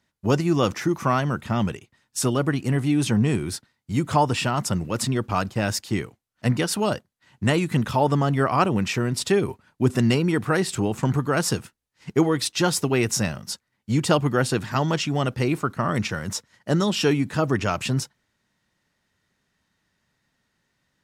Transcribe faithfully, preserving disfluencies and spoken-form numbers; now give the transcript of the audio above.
Whether you love true crime or comedy, celebrity interviews or news, you call the shots on what's in your podcast queue. And guess what? Now you can call them on your auto insurance too with the Name Your Price tool from Progressive. It works just the way it sounds. You tell Progressive how much you want to pay for car insurance, and they'll show you coverage options.